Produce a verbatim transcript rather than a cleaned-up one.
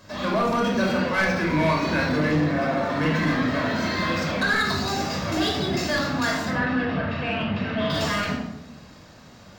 So what was it that surprised you most uh, during uh, making the film? Um, making the film was a memorable experience for me, and I'm